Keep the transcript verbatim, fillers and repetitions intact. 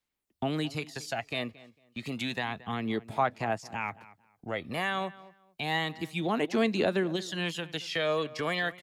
Only takes a second. You can do that on your podcast app right now. And if you want to join the other listeners of the show, join our